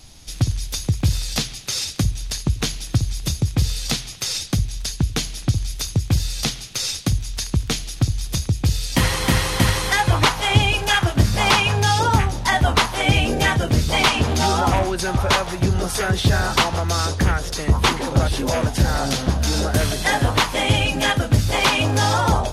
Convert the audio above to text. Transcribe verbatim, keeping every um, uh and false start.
And forever, you my sunshine, on my mind constant. Think about you all the time. You my everything. Everything, everything, oh.